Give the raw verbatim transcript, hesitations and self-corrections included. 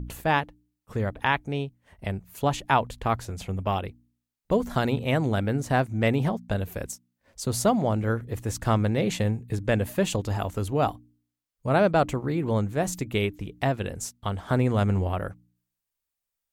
fat, clear up acne, and flush out toxins from the body. Both honey and lemons have many health benefits, so some wonder if this combination is beneficial to health as well. What I'm about to read will investigate the evidence on honey lemon water.